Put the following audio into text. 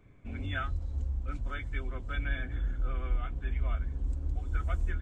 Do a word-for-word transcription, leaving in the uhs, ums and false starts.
România în proiecte europene uh, anterioare. Observațiile